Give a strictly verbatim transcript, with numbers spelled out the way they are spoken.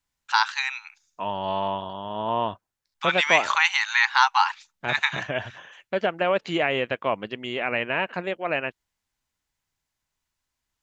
ขาขึ้นอ๋อเพราะแต่ก่อนไม่ค่อยเห็นเลยห้าบาทก็จำได้ว่า ที ไอ แต่ก่อนมันจะมีอะไรนะเขาเรียกว่าอะไรนะ